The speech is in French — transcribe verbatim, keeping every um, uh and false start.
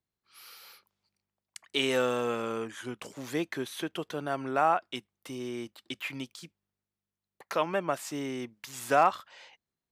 Et heu, je trouvais que ce Tottenham-là était est une équipe quand même assez bizarre